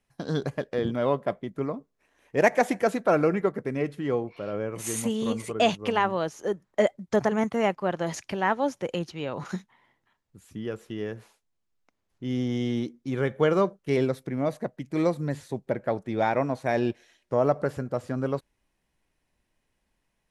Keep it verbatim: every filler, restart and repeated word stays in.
el, el nuevo capítulo. Era casi, casi para lo único que tenía H B O, para ver Game of Sí, Thrones sí, precisamente. esclavos, eh, eh, totalmente de acuerdo, esclavos de H B O. Sí, así es. Y, y recuerdo que los primeros capítulos me super cautivaron, o sea, el, toda la presentación de los